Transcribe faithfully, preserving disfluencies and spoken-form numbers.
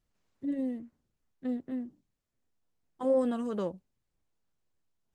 うん。うんうん。おー、なるほど。